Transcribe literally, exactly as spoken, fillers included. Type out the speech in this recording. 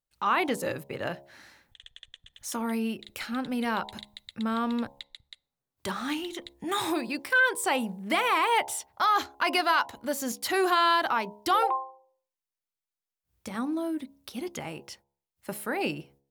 I deserve better. Sorry, can't meet up. Mum died? No, you can't say that. Oh, I give up. This is too hard. I don't... Download Get a Date for free.